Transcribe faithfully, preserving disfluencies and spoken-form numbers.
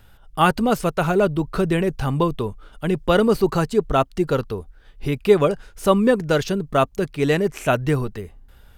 आत्मा स्वतःला दुःख देणे थांबवतो आणि परमसुखाची प्राप्ती करतो, हे केवळ सम्यक दर्शन प्राप्त केल्यानेच साध्य होते.